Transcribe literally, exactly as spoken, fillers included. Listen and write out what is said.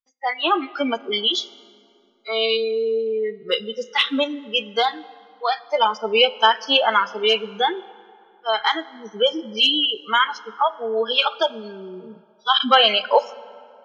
الثانية ممكن ما تقوليش، بتستحمل جدا وقت العصبية بتاعتي، أنا عصبية جدا، فأنا بالنسبة لي دي معنى الصحاب، وهي أكتر من صاحبة يعني أخت